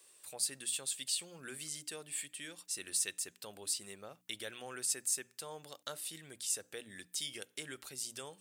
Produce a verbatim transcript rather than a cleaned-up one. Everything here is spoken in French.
français de science-fiction, Le Visiteur du futur, c'est le sept septembre au cinéma. Également le sept septembre, un film qui s'appelle Le Tigre et le Président.